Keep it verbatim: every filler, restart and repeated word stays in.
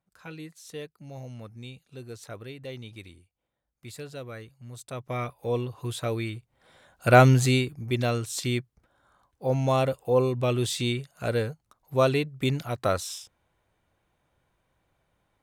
खालिद शेख म'हम्मदनि लोगो साब्रै दायनिगिरि, बिसोर जाबाय Mustafa al Hawsawi, Ramji Binalshibh, Ammar al Baluchi आरो वालिद बिन अताश।